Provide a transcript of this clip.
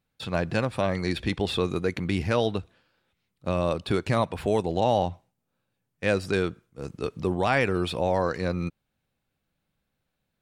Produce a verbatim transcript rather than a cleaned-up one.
and identifying these people so that they can be held uh, to account before the law, as the, the the rioters are in